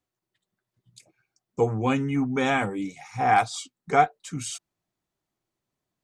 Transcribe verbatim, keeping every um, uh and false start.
The one you marry has got to